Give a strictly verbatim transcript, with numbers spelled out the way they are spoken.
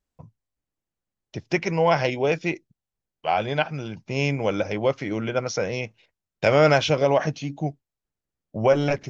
تفتكر ان هو هيوافق علينا احنا الاثنين، ولا هيوافق يقول لنا مثلا ايه، تمام انا هشغل واحد فيكو، ولا